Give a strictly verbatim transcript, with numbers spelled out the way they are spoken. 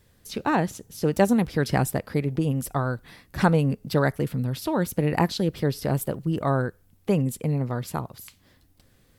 to us. So it doesn't appear to us that created beings are coming directly from their source, but it actually appears to us that we are things in and of ourselves.